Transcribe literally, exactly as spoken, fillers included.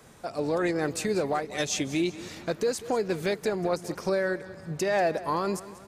alerting them to the white S U V. At this point, the victim was declared dead on